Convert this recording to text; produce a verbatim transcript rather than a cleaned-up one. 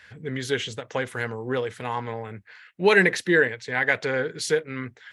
The musicians that play for him are really phenomenal, and what an experience. You know, I got to sit and